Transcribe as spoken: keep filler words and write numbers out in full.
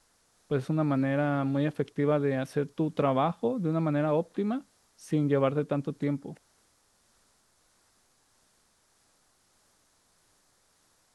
pues una manera muy efectiva de hacer tu trabajo de una manera óptima sin llevarte tanto tiempo.